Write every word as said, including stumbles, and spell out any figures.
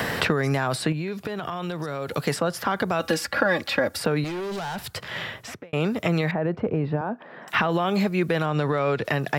touring now. So you've been on the road. Okay, so let's talk about this current trip. So you left Spain and you're headed to Asia. How long have you been on the road? And I